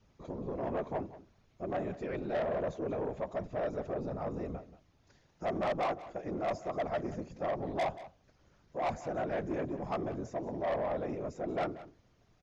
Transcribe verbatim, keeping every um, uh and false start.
خذوا نوركم. ومن يطع الله ورسوله فقد فاز فوزا عظيما. أما بعد، فإن أصدق الحديث كتاب الله، وأحسن الهدي هدي محمد صلى الله عليه وسلم،